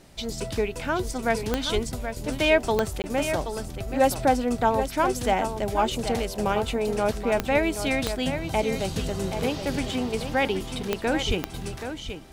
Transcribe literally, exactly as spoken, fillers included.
Security Council resolutions if they are ballistic missiles. U S President Donald Trump said that Washington is monitoring North Korea very seriously, adding that he doesn't think the regime is ready to negotiate.